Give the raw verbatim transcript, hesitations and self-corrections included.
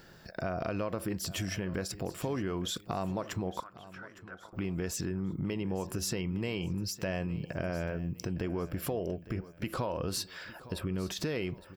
Uh, a lot of institutional investor portfolios are much more invested in many more of the same names than um, than they were before, because, as we know today,